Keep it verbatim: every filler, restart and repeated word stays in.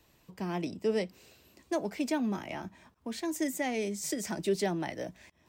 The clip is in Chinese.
咖喱，对不对？那我可以这样买啊，我上次在市场就这样买的。